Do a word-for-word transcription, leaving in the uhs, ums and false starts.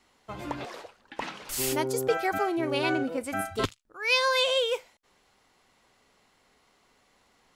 Now just be careful when you're landing because it's... Really?